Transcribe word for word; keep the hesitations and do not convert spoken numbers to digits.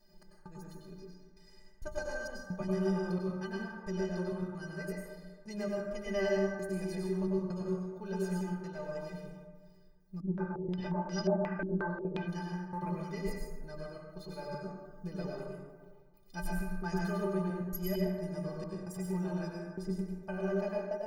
Acompañado del doctor Ana Peláez Hernández, General de Investigación por Vinculación de la O N G. Ramírez, senador posgrado de la U A M. Maestro Rubén García, senador de Así con la Red para la Carrera